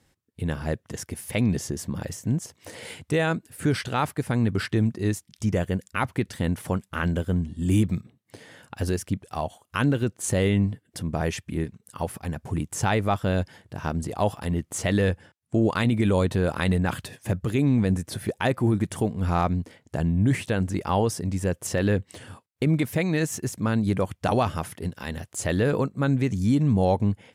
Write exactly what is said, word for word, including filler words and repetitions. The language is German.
innerhalb des Gefängnisses meistens, der für Strafgefangene bestimmt ist, die darin abgetrennt von anderen leben. Also es gibt auch andere Zellen, zum Beispiel auf einer Polizeiwache, da haben sie auch eine Zelle, wo einige Leute eine Nacht verbringen, wenn sie zu viel Alkohol getrunken haben, dann nüchtern sie aus in dieser Zelle. Im Gefängnis ist man jedoch dauerhaft in einer Zelle und man wird jeden Morgen